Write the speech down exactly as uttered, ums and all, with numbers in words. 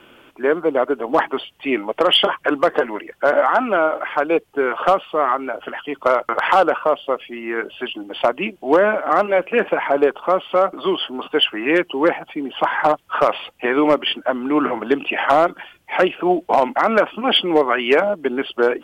لينزل عددهم واحد وستين مترشح البكالوريا. عندنا حالات خاصة، عندنا في الحقيقة حالة خاصة في سجن المساعدين، وعندنا ثلاثة حالات خاصة، زوج في المستشفيات وواحد في مصحة خاص. هذوما باش نأمنوا لهم الامتحان حيث هم. عندنا اثناش وضعية بالنسبة